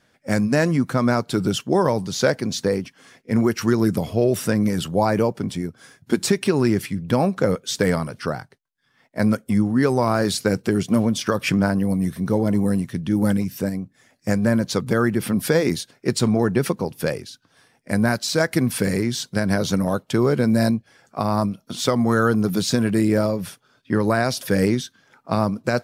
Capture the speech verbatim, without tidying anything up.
And then you come out to this world, the second stage, in which really the whole thing is wide open to you, particularly if you don't go stay on a track. And you realize that there's no instruction manual and you can go anywhere and you could do anything. And then it's a very different phase. It's a more difficult phase. And that second phase then has an arc to it. And then um, somewhere in the vicinity of your last phase, um, that